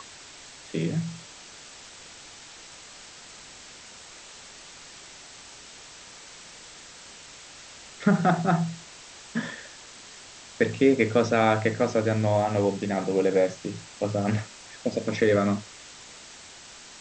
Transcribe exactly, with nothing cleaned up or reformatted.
Sì. Perché? Che cosa, che cosa ti hanno, hanno combinato quelle pesti? Cosa, cosa facevano?